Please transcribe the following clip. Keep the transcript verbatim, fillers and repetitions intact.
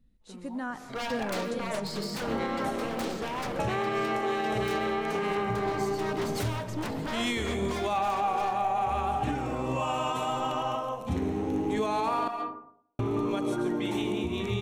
She could not bear to listen to you are, you are, you are much to me.